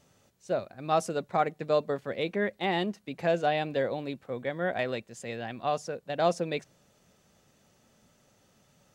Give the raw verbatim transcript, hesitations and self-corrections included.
So I'm also the product developer for Acre, and because I am their only programmer, I like to say that I'm also that also makes